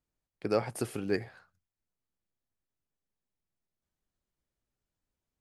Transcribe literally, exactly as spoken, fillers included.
كده واحد صفر ليه.